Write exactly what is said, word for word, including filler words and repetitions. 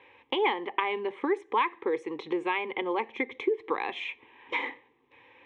And I am the first black person to design an electric toothbrush.